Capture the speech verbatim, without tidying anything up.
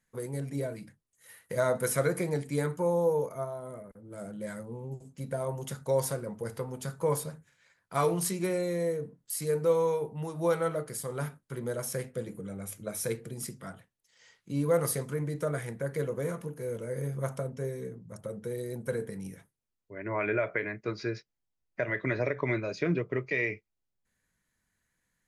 ve en el día a día. Eh, A pesar de que en el tiempo ah, la- le han quitado muchas cosas, le han puesto muchas cosas, aún sigue siendo muy buena lo que son las primeras seis películas, las, las seis principales. Y bueno, siempre invito a la gente a que lo vea porque de verdad es bastante, bastante entretenida. Bueno, vale la pena entonces quedarme con esa recomendación. Yo creo que